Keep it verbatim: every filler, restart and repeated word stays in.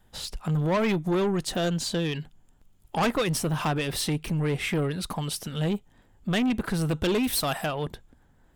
and the worry will return soon. I got into the habit of seeking reassurance constantly, mainly because of the beliefs I held.